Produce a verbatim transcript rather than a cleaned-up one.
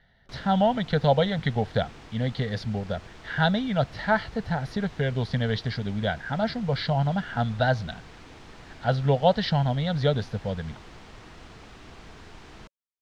تمام کتابایی هم که گفتم، اینایی که اسم بردم، همه اینا تحت تأثیر فردوسی نوشته شده بودن. همشون با شاهنامه هموزنن. از لغات شاهنامه هم زیاد استفاده میکنن.